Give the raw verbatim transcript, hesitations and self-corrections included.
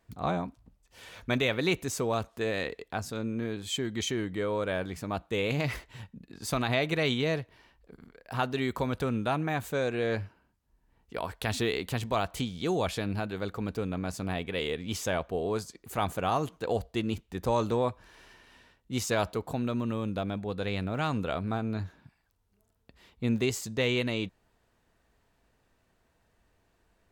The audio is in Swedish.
Ja, ja. Men det är väl lite så att eh, alltså nu tjugo tjugo år är liksom att det är såna här grejer hade du ju kommit undan med för eh, ja, kanske, kanske bara tio år sedan hade du väl kommit undan med såna här grejer, gissar jag på. Och framförallt åttio-nittiotal, då gissar jag att då kom de nog undan med både det ena och det andra. Men in this day and age.